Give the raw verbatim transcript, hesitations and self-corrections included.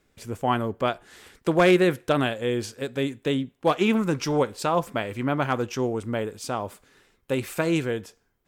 to the final. But the way they've done it is it, they they well even the draw itself, mate. If you remember how the draw was made itself, they favoured